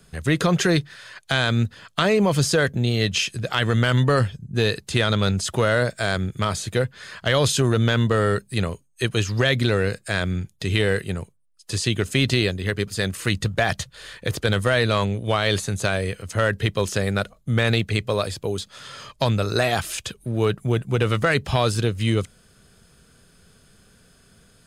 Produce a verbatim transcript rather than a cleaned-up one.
every country. Um, I'm of a certain age. I remember the Tiananmen Square um, massacre. I also remember, you know, it was regular um, to hear, you know, to see graffiti and to hear people saying free Tibet. It's been a very long while since I have heard people saying that. Many people, I suppose, on the left would, would, would have a very positive view of